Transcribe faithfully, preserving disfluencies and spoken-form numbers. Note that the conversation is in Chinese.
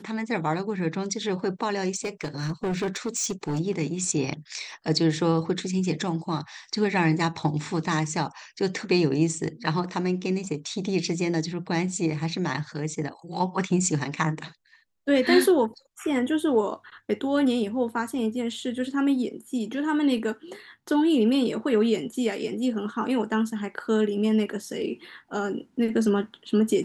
他们在玩的过程中，就是会爆料一些梗啊，或者说出其不意的一些，呃，就是说会出现一些状况，就会让人家捧腹大笑，就特别有意思。然后他们跟那些 P D 之间的就是关系还是蛮和谐的，我我挺喜欢看的。对，但是我发现，就是我诶多年以后发现一件事，就是他们演技，就他们那个综艺里面也会有演技啊，演技很好。因为我当时还磕里面那个谁，呃，那个什么什么姐